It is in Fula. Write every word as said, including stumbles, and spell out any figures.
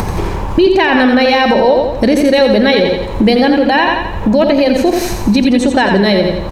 ɓitanam nayaɓo o resi rewɓe nayo ɓe ganduɗa goto hen fof jibini sukaɓe nayo